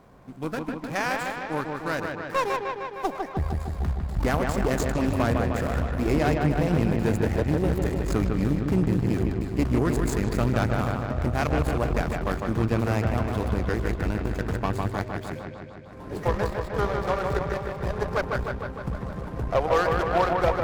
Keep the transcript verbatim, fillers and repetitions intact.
Will that be cash or credit? Galaxy S twenty-five Ultra, the A I companion that does the heavy lifting, so you can do you. Get yours at Samsung dot com. Compatible with select apps, parts Google Gemini account, results may vary based on input, check response and accuracy. For Mister Sterling, I will urge the board of